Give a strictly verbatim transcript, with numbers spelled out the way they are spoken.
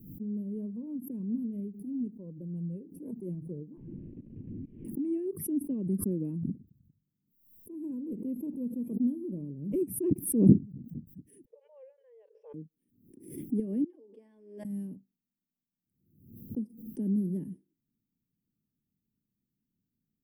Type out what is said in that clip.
Jag var en femma när jag gick in i podden, men nu tror jag att jag är en sjua. Men jag är också en stadig sjua. Vad härligt. Det är för att du har träffat mig då, eller? Exakt så. God morgon i alla fall. Jag är nog en åtta, nio.